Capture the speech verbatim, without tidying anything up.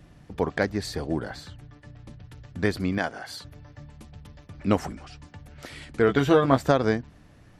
por calles seguras, desminadas. No fuimos. Pero tres horas más tarde,